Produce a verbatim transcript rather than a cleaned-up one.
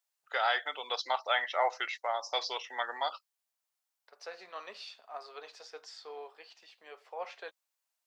geeignet und das macht eigentlich auch viel Spaß. Hast du das schon mal gemacht? Tatsächlich noch nicht. Also wenn ich das jetzt so richtig mir vorstelle,